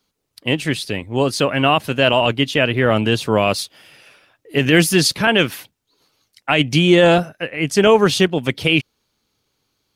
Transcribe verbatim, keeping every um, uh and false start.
Interesting. Well, so, and off of that, I'll, I'll get you out of here on this, Ross. There's this kind of idea, it's an oversimplification